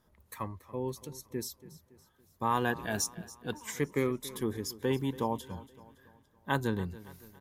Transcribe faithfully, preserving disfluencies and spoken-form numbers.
composed this ballad as a tribute to his baby daughter, Adeline.